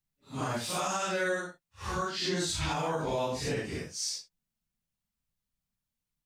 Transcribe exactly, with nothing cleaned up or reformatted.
My father purchased Powerball tickets.